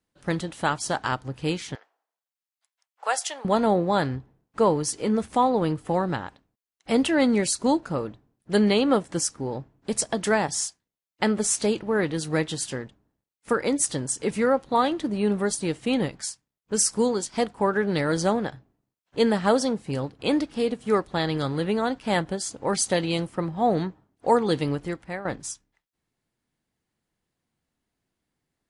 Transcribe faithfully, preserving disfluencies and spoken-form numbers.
printed FAFSA application. Question one oh one goes in the following format. Enter in your school code, the name of the school, its address, and the state where it is registered. For instance, if you're applying to the University of Phoenix, the school is headquartered in Arizona. In the housing field, indicate if you are planning on living on campus or studying from home or living with your parents.